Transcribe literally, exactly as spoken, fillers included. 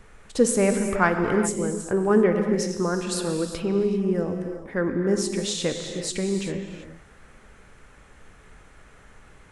to say of her pride and insolence, and wondered if Missus Montresor would tamely yield her mistress-ship to the stranger.